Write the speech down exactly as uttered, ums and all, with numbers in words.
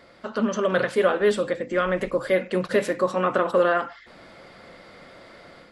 No solo me refiero al beso, que efectivamente coger, que un jefe coja a una trabajadora